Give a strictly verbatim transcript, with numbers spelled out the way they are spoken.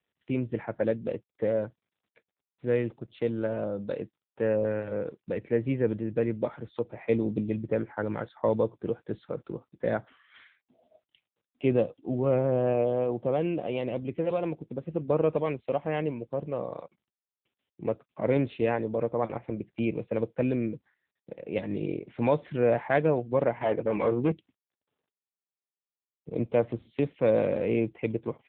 ثيمز الحفلات بقت آه، زي الكوتشيلا، بقت آه، بقت لذيذة بالنسبة لي. البحر الصبح حلو، بالليل بتعمل حاجة مع أصحابك، تروح تسهر، تروح بتاع كده و... وكمان يعني قبل كده بقى لما كنت بسافر بره، طبعا الصراحة يعني المقارنة ما تقارنش، يعني بره طبعا أحسن بكتير، بس أنا بتكلم يعني في مصر حاجة وفي بره حاجة، فاهم قصدي؟ أنت في الصيف آه، إيه بتحب تروح